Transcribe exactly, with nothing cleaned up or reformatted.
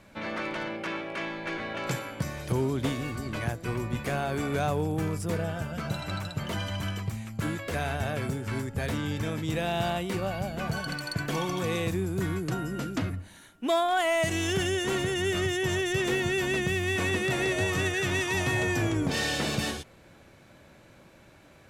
鳥が飛び交う青空、歌う二人の未来は燃える燃える。